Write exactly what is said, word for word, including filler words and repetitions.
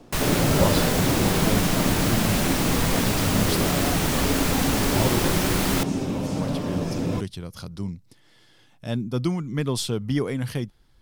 Wat je wilt, hoe dat je dat gaat doen. En dat doen we middels uh, bio-energie.